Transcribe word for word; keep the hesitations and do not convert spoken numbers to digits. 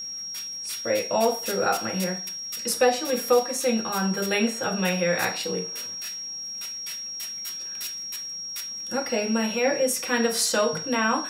Spray all throughout my hair. Especially focusing on the length of my hair, actually. Okay, my hair is kind of soaked now,